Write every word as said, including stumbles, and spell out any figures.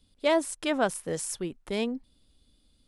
Yes, give us this sweet thing.